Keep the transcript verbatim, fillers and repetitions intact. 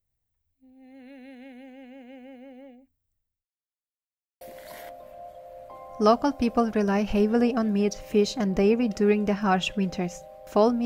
Local people rely heavily on meat, fish, and dairy during the harsh winters. Fall